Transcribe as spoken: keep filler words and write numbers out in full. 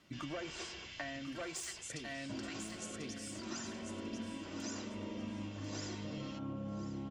Grace and grace peace and peace.